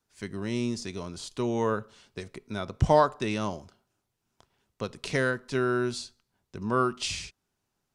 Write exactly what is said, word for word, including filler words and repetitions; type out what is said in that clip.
figurines. They go in the store. They've now the park they own, but the characters, the merch,